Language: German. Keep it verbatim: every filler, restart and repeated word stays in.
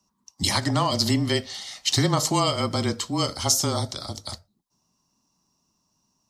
Ja, genau. Also wem wir, stell dir mal vor, äh, bei der Tour hast du, hat, hat, hat